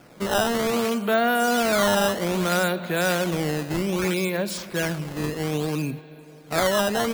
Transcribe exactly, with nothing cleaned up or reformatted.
أنباء ما كانوا به يستهزئون. أولم